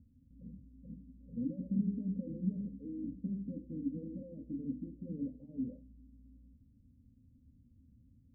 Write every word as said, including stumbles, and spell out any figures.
Una fruta en semillas e insectos se encuentran a la superficie del agua.